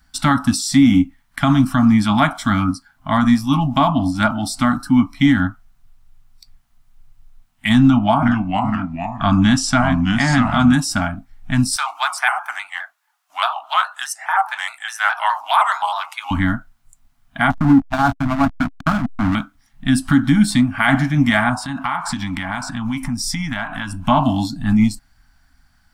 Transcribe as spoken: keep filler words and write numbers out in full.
start to see coming from these electrodes are these little bubbles that will start to appear in the water, in the water, water on this side on this and side. on this side. And so what's happening here? Well, what is happening is that our water molecule here, after we pass an electric current through it, is producing hydrogen gas and oxygen gas, and we can see that as bubbles in these